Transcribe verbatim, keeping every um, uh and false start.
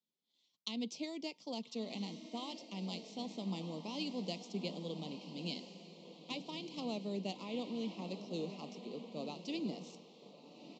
I'm a tarot deck collector, and I thought I might sell some of my more valuable decks to get a little money coming in. I find, however, that I don't really have a clue how to go about doing this.